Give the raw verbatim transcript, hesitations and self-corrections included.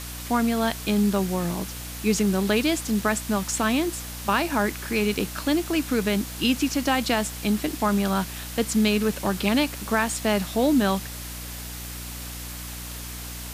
formula in the world. Using the latest in breast milk science, ByHeart created a clinically proven, easy-to-digest infant formula that's made with organic, grass-fed whole milk